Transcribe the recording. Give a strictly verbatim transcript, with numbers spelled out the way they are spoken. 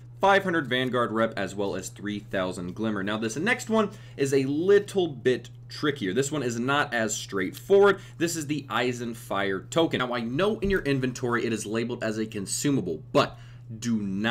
five hundred Vanguard rep, as well as three thousand Glimmer. Now this next one is a little bit trickier. This one is not as straightforward. This is the Eisenfire token. Now I know in your inventory it is labeled as a consumable, but do not